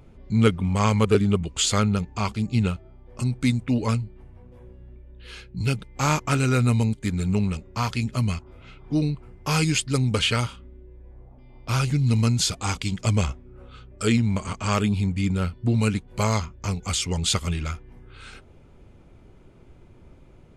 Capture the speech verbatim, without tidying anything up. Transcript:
Nagmamadali na buksan ng aking ina ang pintuan. Nag-aalala namang tinanong ng aking ama kung ayos lang ba siya. Ayon naman sa aking ama ay maaaring hindi na bumalik pa ang aswang sa kanila.